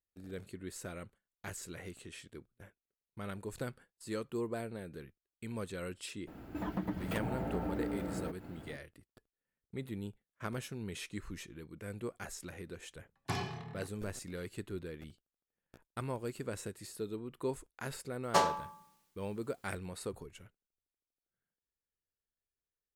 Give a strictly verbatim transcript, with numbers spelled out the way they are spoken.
دیدم که روی سرم اسلحه کشیده بودن. منم گفتم زیاد دور بر ندارید. این ماجرا چیه؟ بگمونم دنبال الیزابت میگردید. میدونی همشون مشکی پوشیده بودند و اسلحه داشتن و از اون وسیله‌ای که تو داری. اما آقایی که وسط ایستاده بود گفت اصلاً و ابداً. به ما بگو الماسا کجان؟